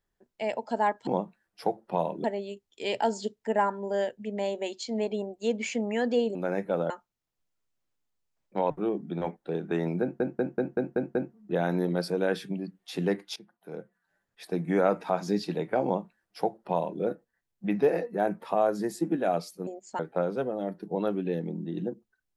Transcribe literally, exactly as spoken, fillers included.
Eee, o kadar pa Ama çok pahalı. parayı, eee, azıcık gramlı bir meyve için vereyim diye düşünmüyor değilim. Ne kadar doğru bir noktaya değindin. Yani mesela şimdi çilek çıktı. İşte güya taze çilek ama çok pahalı. Bir de yani tazesi bile aslında İnsan. taze. Ben artık ona bile emin değilim.